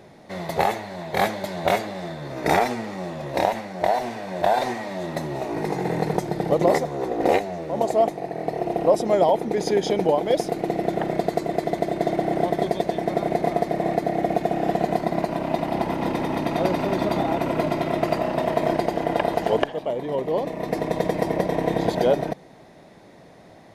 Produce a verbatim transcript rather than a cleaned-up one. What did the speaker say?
Warte, lass, machen wir so. Lass mal laufen, bis sie schön warm ist. Schaut dabei die halt an. Das ist geil.